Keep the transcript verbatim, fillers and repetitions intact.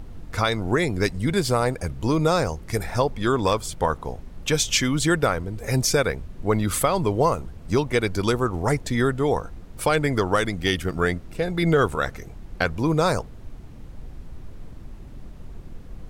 Kind ring that you design at Blue Nile can help your love sparkle. Just choose your diamond and setting. When you've found the one, you'll get it delivered right to your door. Finding the right engagement ring can be nerve-wracking. At Blue Nile,